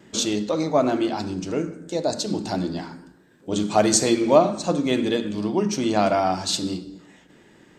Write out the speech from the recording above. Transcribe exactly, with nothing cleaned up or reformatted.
것이 떡에 관함이 아닌 줄을 깨닫지 못하느냐. 오직 바리새인과 사두개인들의 누룩을 주의하라 하시니